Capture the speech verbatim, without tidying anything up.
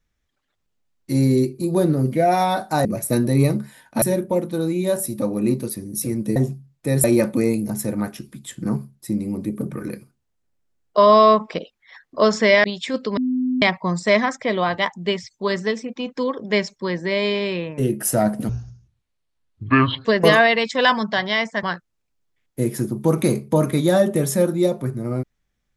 Eh, y bueno, ya hay bastante bien. Hacer cuatro días, si tu abuelito se siente al tercer día, ya pueden hacer Machu Picchu, ¿no? Sin ningún tipo de problema. Ok, o sea, Pichu, tú me aconsejas que lo haga después del City Tour, después de, Exacto. después de Por, haber hecho la montaña de San Juan. exacto. ¿Por qué? Porque ya el tercer día, pues normalmente